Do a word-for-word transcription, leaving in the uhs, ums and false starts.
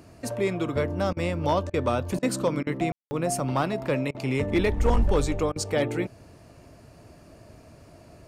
इस प्लेन दुर्घटना में मौत के बाद फिजिक्स कम्युनिटी उन्हें सम्मानित करने के लिए इलेक्ट्रॉन पॉजिट्रॉन स्कैटरिंग